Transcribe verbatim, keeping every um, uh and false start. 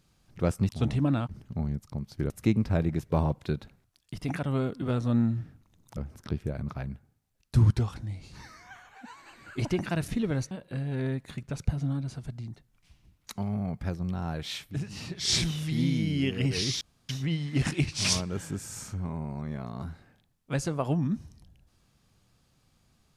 Du hast nicht so ein oh, Thema nach. Oh, jetzt kommt es wieder. Das Gegenteiliges behauptet. Ich denke gerade über, über so ein... Oh, jetzt krieg ich wieder einen rein. Du doch nicht. Ich denke gerade viel über das, äh, kriegt das Personal, das er verdient. Oh, Personal. Schwierig. Schwierig. Schwierig. Oh, das ist, oh ja. Weißt du, warum?